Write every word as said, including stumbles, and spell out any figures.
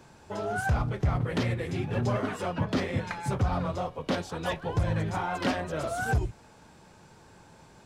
Stop and comprehend and heed the words of my pen. Survival of professional poetic Highlander.